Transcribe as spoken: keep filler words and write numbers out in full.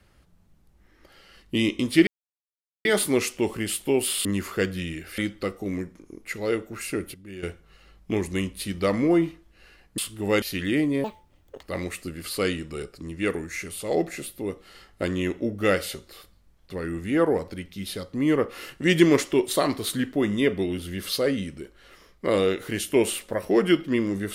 И интересно, что Христос не входи. И такому человеку все, тебе нужно идти домой, говорить селение, потому что Вифсаида – это неверующее сообщество, они угасят твою веру, отрекись от мира. Видимо, что сам-то слепой не был из Вифсаиды. Христос проходит мимо Вифсаиды,